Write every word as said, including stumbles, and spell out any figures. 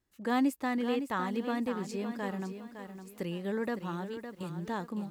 അഫ്ഗാനിസ്ഥാനിലെ താലിബാന്റെ വിജയം കാരണം സ്ത്രീകളുടെ ഭാവി എന്താകുമോ?